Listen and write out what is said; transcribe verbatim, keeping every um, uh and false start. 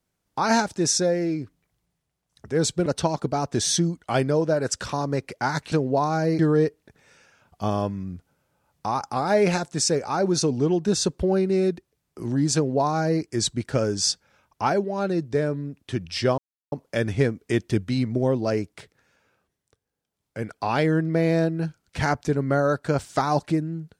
I have to say, there's been a talk about the suit. I know that it's comic accurate. Um, I, I have to say I was a little disappointed. Reason why is because I wanted them to jump and him it to be more like an Iron Man, Captain America, Falcon